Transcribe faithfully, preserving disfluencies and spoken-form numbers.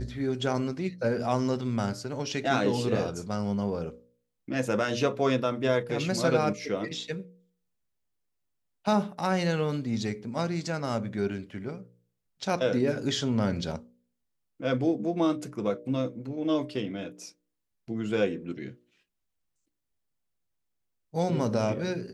Stevie canlı değil de anladım ben seni. O şekilde Yani olur şey, abi. evet. Ben ona varım. Mesela ben Japonya'dan bir Ya arkadaşımı mesela aradım abi şu an. eşim ha aynen onu diyecektim. Arayacaksın abi görüntülü. Çat Evet. diye ışınlanacaksın. E, bu bu mantıklı bak. Buna buna okeyim, evet. Bu güzel gibi duruyor. Bu Olmadı güzel. abi